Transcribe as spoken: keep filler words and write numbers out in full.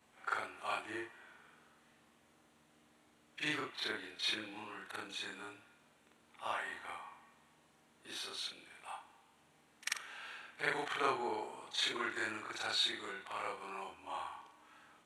큰 아비 비극적인 질문을 던지는 아이가 있었습니다. 배고프다고 칭얼대는 그 자식을 바라보는 엄마,